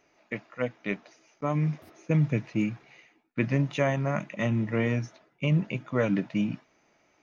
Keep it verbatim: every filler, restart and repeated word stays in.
attracted some sympathy within China and raised inequality.